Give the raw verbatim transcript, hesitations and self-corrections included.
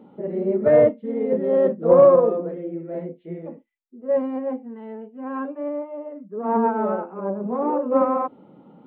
Три вечори, добрий вечір. Десь не взяли два ангола.